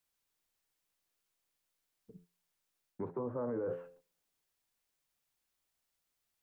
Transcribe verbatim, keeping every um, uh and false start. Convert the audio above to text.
مصطفى فهمي بس.